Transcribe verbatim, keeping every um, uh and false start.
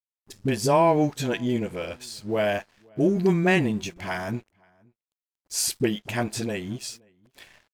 bizarre alternate universe where all the men in Japan speak Cantonese,